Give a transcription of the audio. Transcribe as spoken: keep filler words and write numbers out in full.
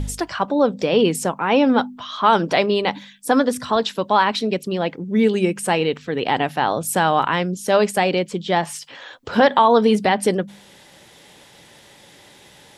just a couple of days. So I am pumped. I mean, some of this college football action gets me like really excited for the N F L. So I'm so excited to just put all of these bets into